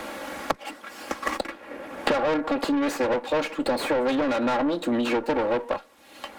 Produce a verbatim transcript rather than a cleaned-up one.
Carole continuait ses reproches tout en surveillant la marmite où mijotait le repas.